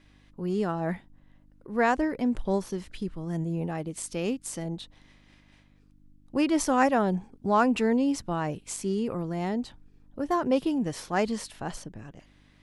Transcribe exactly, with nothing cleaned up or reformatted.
We are rather impulsive people in the United States, and we decide on long journeys by sea or land without making the slightest fuss about it.